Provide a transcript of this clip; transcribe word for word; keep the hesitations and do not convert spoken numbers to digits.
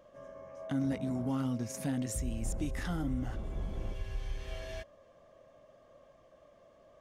And let your wildest fantasies become